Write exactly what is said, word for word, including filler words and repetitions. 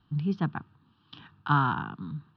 ที่จะแบบ